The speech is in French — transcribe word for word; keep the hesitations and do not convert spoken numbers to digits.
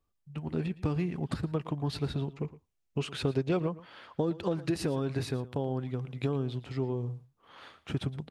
De mon avis, Paris ont très mal commencé la saison, tu vois. Je pense que c'est indéniable, hein. En, en L D C, en L D C, hein, pas en Ligue un. Ligue un, ils ont toujours euh, tué tout le monde.